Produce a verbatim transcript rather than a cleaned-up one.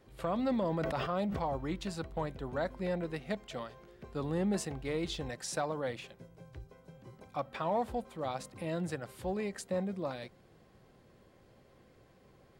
From the moment the hind paw reaches a point directly under the hip joint, the limb is engaged in acceleration. A powerful thrust ends in a fully extended leg,